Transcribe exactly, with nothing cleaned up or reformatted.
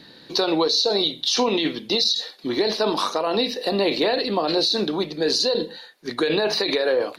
n wassa yettun ibedd-is mgal tameqqranit anagar imeɣnasen d wid mazal deg wannar tagara-a.